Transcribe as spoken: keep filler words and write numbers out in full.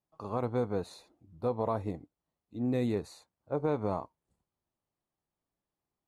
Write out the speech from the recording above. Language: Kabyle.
ɣer baba-s, Dda Bṛahim, inna-as: A baba!